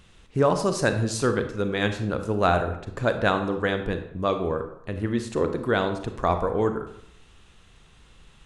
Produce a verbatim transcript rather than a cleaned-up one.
He also sent his servant to the mansion of the latter to cut down the rampant mugwort, and he restored the grounds to proper order.